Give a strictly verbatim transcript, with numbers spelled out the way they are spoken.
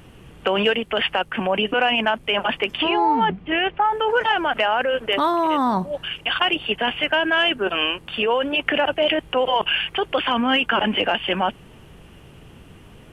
どんよりとした曇り空になっていまして、気温はじゅうさんどぐらいまであるんですけれども、やはり日差しがない分、気温に比べるとちょっと寒い感じがします。